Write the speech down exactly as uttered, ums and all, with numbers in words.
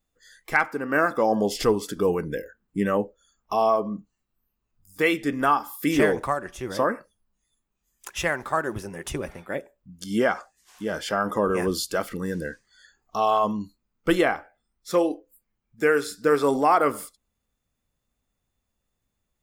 Captain America almost chose to go in there, you know? Um, they did not feel... Sharon Carter, too, right? Sorry? Sharon Carter was in there, too, I think, right? Yeah. Yeah, Sharon Carter yeah. was definitely in there. Um, but yeah, so there's there's a lot of